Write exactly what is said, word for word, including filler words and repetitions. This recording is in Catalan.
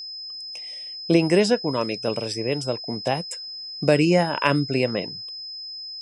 L'ingrés econòmic dels residents del comtat varia àmpliament.